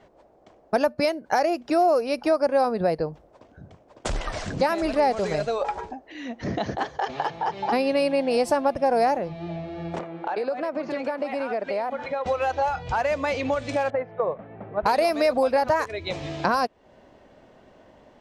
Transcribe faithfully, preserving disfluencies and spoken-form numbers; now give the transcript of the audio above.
मतलब पेन। अरे क्यों ये क्यों कर रहे हो अमित भाई तुम? क्या मिल रहा है तुम्हें? नहीं नहीं नहीं नहीं ऐसा मत करो यार। ये लोग ना फिर चिमकांडीगिरी करते यार। बोल रहा था अरे मैं इमोट दिखा रहा था इसको। अरे मैं बोल रहा था हाँ